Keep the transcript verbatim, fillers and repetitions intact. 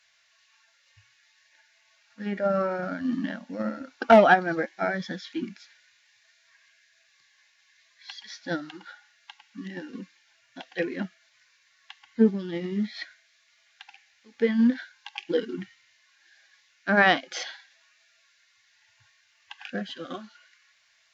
Radar network. Oh, I remember. R S S feeds. System. New. Oh, there we go. Google News. Open. Load. Alright. Fresh off.